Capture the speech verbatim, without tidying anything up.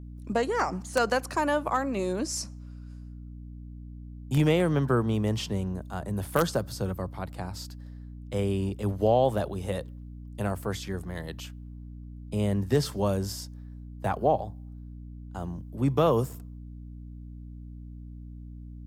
but yeah, so that's kind of our news. You may remember me mentioning uh, in the first episode of our podcast a a wall that we hit in our first year of marriage. And this was that wall. Um, we both